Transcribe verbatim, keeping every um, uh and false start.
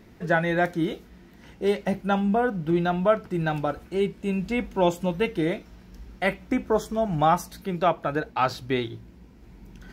জানিয়ে রাখি এই এক নাম্বার দুই নাম্বার তিন নাম্বার এই তিনটি প্রশ্ন থেকে একটি প্রশ্ন মাস্ট কিন্তু আপনাদের আসবেই।